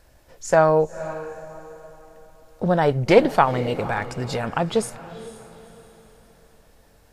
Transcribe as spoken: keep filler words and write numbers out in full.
So when I did finally make it back to the gym, I've just